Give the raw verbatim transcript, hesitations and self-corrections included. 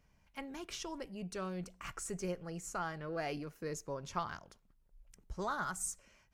And make sure that you don't accidentally sign away your firstborn child. Plus,